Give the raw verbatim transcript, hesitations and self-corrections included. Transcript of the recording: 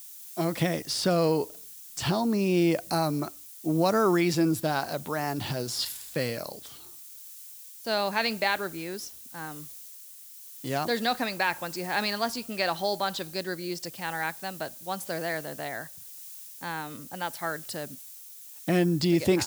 Okay, so tell me, um, what are reasons that a brand has failed? So having bad reviews. Um, yeah. There's no coming back once you ha- I mean, unless you can get a whole bunch of good reviews to counteract them, but once they're there, they're there. Um, and that's hard to... And do you think